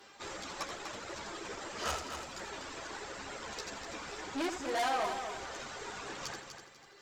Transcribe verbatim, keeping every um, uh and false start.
You slow.